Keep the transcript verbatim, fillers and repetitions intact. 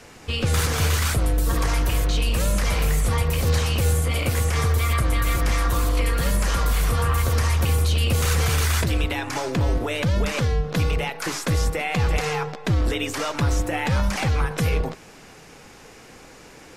Ladies love my style at my table.